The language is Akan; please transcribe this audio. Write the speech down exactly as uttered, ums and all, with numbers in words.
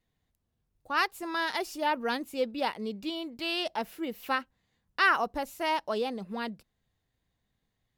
Kwatima ahyia aberanteɛ bi a ne din de Afrifa a ɔpɛ sɛ ɔyɛ ne ho ade.